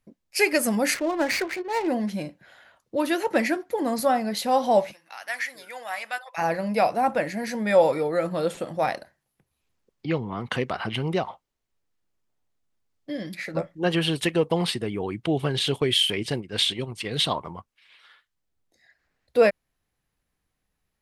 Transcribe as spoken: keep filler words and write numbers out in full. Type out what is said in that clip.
这个怎么说呢？是不是耐用品？我觉得它本身不能算一个消耗品吧，但是你用完一般都把它扔掉，但它本身是没有有任何的损坏的。用完可以把它扔掉。嗯，是的。那那就是这个东西的有一部分是会随着你的使用减少的吗？对。